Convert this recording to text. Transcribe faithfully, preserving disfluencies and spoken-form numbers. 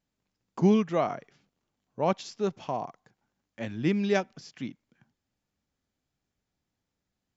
Gul Drive, Rochester Park and Lim Liak Street.